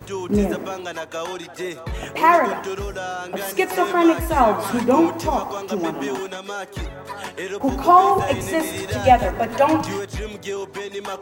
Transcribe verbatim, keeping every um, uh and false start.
Yeah. Paradox of schizophrenic selves who don't talk to one another, who coexist together but don't